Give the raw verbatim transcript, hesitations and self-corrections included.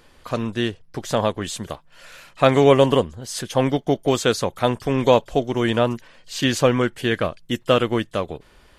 간디 북상하고 있습니다. 한국 언론들은 전국 곳곳에서 강풍과 폭우로 인한 시설물 피해가 잇따르고 있다고